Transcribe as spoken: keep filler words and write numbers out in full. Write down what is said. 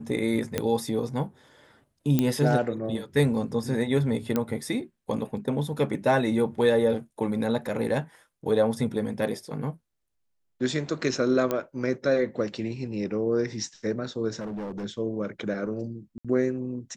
negocios, ¿no? Y esa es la Claro, idea que yo no. tengo. Entonces ellos me dijeron que sí, cuando juntemos un capital y yo pueda ya culminar la carrera, podríamos implementar esto, ¿no? Yo siento que esa es la ma- meta de cualquier ingeniero de sistemas o desarrollador de software, crear un buen